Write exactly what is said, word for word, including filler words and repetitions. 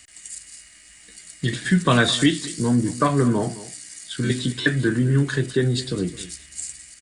Il fut par la suite membre du Parlement, sous l'étiquette de l'Union chrétienne historique.